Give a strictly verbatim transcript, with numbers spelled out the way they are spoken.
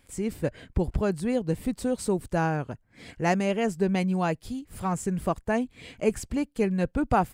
pour produire de futurs sauveteurs. La mairesse de Maniouaki, Francine Fortin, explique qu'elle ne peut pas